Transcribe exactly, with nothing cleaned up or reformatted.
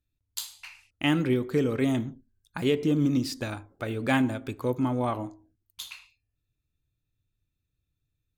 Henry Okello Oryem aye tye minista pa Uganda pi kop ma woko.